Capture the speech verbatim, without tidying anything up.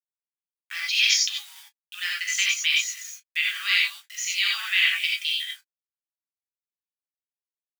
Allí estuvo durante seis meses, pero luego decidió volver a Argentina.